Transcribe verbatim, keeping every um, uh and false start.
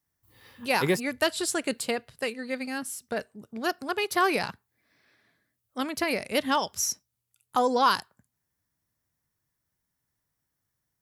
Yeah, I guess you're, that's just like a tip that you're giving us. But let, let me tell you, let me tell you, it helps a lot.